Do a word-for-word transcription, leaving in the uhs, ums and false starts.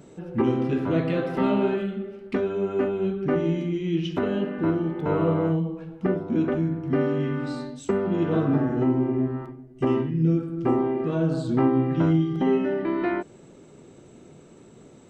Le trèfle à quatre feuilles, que puis-je faire pour toi, pour que tu puisses sourire à nouveau? Il ne faut pas oublier